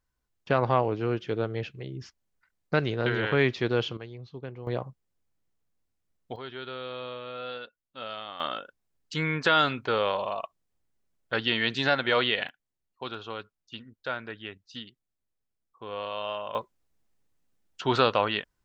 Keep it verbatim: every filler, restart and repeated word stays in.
这样的话我就会觉得没什么意思。那你呢？你对，会觉得什么因素更重要？我会觉得呃，精湛的呃演员精湛的表演，或者说精湛的演技和出色的导演。